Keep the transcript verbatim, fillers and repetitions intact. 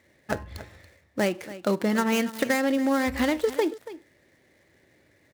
like open on my Instagram anymore. I kind of just like